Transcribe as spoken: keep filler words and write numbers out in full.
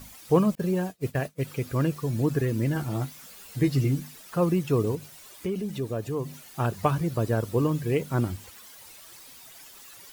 ᱯᱚᱱᱚᱛ ᱨᱮᱭᱟᱜ ᱮᱴᱟᱜ ᱮᱴᱠᱮᱴᱚᱬᱮ ᱠᱚ ᱢᱩᱫᱽᱨᱮ ᱢᱮᱱᱟᱜᱼᱟ ᱵᱤᱡᱽᱞᱤ, ᱠᱟᱹᱣᱰᱤ ᱡᱳᱲᱳ, ᱴᱮᱞᱤ ᱡᱳᱜᱟᱡᱳᱜᱽ ᱟᱨ ᱵᱟᱦᱨᱮ ᱵᱟᱡᱟᱨ ᱵᱚᱞᱚᱱ ᱨᱮ ᱟᱱᱟᱴ ᱾